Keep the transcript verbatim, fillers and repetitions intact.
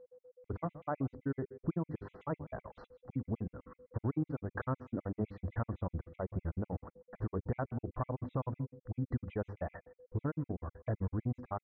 With our fighting spirit, we don't just fight battles, we win them. Marines are the constant our nation counts on to fight the unknown. Through adaptable problem solving, we do just that. Learn more at marines dot